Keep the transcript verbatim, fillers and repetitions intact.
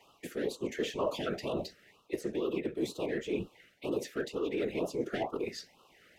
for its nutritional content, its ability to boost energy, and its fertility-enhancing properties.